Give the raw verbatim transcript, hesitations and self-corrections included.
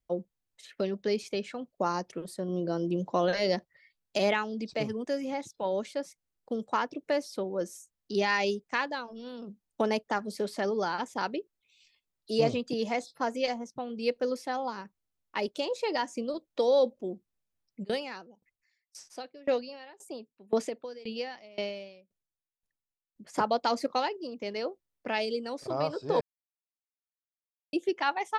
acho que foi no PlayStation quatro, se eu não me engano, de um colega, era um de Sim. perguntas e respostas com quatro pessoas. E aí cada um conectava o seu celular, sabe? E Sim. a gente res- fazia, respondia pelo celular. Aí quem chegasse no topo ganhava. Só que o joguinho era assim, você poderia é, sabotar o seu coleguinha, entendeu? Pra ele não subir Ah, no sim. topo. E ficava essa